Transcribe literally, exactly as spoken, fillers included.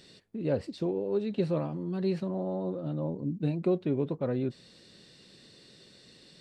いや、正直、その、あんまり、その、あの、勉強ということから言う